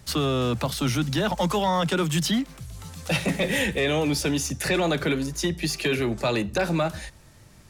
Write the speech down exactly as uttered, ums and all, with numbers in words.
ce, par ce jeu de guerre. Encore un Call of Duty? Et non, nous sommes ici très loin d'un Call of Duty puisque je vais vous parler d'Arma.